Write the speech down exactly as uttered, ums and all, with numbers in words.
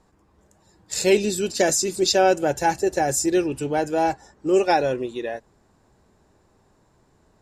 خیلی زود کثیف میشود و تحت تاثیر رطوبت و نور قرار میگیرد.